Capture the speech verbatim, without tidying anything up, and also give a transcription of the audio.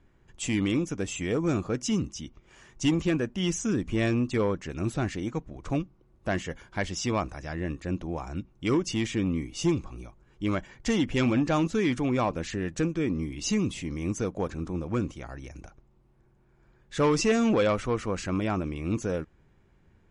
取名字的学问和禁忌，今天的第四篇就只能算是一个补充，但是还是希望大家认真读完，尤其是女性朋友，因为这篇文章最重要的是针对女性取名字过程中的问题而言的。首先我要说说什么样的名字